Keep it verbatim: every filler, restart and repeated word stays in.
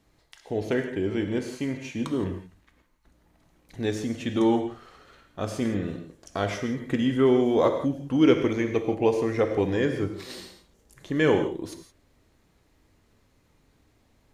Com certeza, e nesse sentido, nesse sentido, assim, acho incrível a cultura, por exemplo, da população japonesa, que, meu, os